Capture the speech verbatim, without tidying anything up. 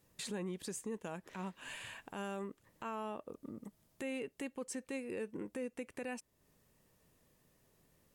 myšlení, přesně tak. A, a, a ty, ty pocity, ty, ty, které